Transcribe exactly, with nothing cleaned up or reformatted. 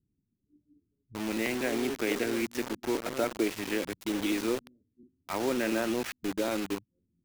bamunenga imyitwarire idahwitse kuko atakoresheje agakingirizo abonana n'ufite ubwandu.